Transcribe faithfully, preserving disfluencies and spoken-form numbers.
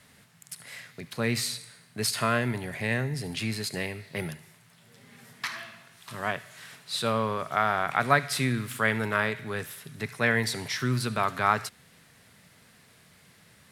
We place this time in your hands. In Jesus' name, amen. All right. So uh, I'd like to frame the night with declaring some truths about God.